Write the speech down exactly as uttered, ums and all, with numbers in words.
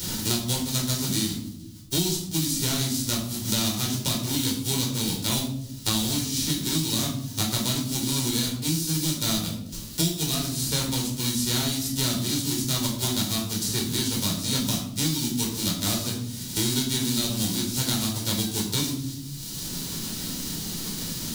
na porta da casa dele. Os policiais da, da Rádio Patrulha foram até o local, aonde, chegando lá, acabaram encontrando a mulher ensanguentada. Populares disseram aos policiais que a mesma estava com a garrafa de cerveja vazia batendo no portão da casa. Em um determinado momento, essa garrafa acabou cortando